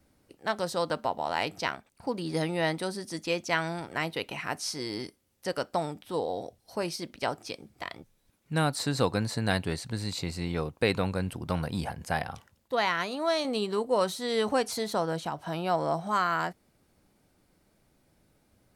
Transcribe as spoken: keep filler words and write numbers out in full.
那个时候的宝宝来讲，护理人员就是直接将奶嘴给他吃，这个动作会是比较简单。那吃手跟吃奶嘴是不是其实有被动跟主动的意涵在啊？对啊，因为你如果是会吃手的小朋友的话，